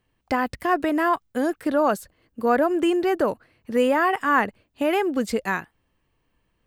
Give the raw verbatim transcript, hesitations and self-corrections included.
ᱴᱟᱴᱠᱟ ᱵᱮᱱᱟᱣ ᱟᱸᱠᱷ ᱨᱚᱥ ᱜᱚᱨᱚᱢ ᱫᱤᱱ ᱨᱮᱫᱚ ᱨᱮᱭᱟᱲ ᱟᱨ ᱦᱮᱲᱮᱢ ᱵᱩᱡᱷᱟᱹᱜᱼᱟ ᱾